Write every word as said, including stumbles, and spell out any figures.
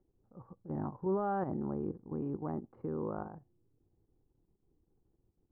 you know, hula, and we we went to uh,